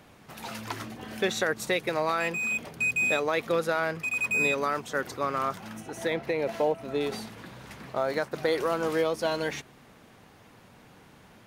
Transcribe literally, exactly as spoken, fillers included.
Fish starts taking the line, that light goes on, and the alarm starts going off. It's the same thing with both of these. Uh, you got the bait runner reels on there.